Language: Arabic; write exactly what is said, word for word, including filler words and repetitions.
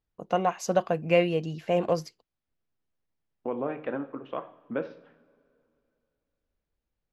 واطلع صدقة جارية ليه، فاهم قصدي؟ والله كلامك كله صح، بس